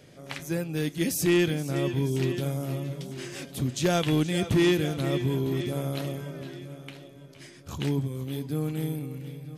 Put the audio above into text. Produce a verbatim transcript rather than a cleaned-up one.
زندگی سیر نبودم، تو جوونی پیر نبودم. خوب میدونی